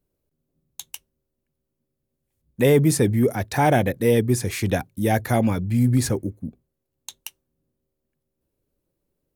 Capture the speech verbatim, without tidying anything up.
Ɗaya bisa biyu a tara da ɗaya bisa shida ya kama biyu bisa uku.